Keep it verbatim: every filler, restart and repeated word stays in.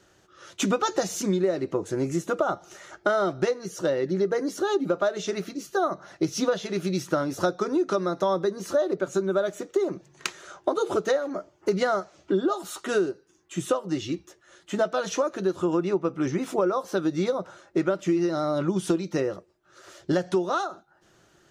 Tu peux pas t'assimiler à l'époque, ça n'existe pas. Un Ben Israël, il est Ben Israël, il va pas aller chez les Philistins. Et s'il va chez les Philistins, il sera connu comme un temps un Ben Israël et personne ne va l'accepter. En d'autres termes, eh bien, lorsque tu sors d'Égypte, tu n'as pas le choix que d'être relié au peuple juif, ou alors ça veut dire, eh bien, tu es un loup solitaire. La Torah